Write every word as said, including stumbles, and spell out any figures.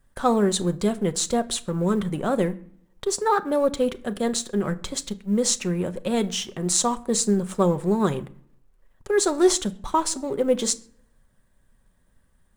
colors with definite steps from one to the other, does not militate against an artistic mystery of edge and softness in the flow of line. There is a list of possible images.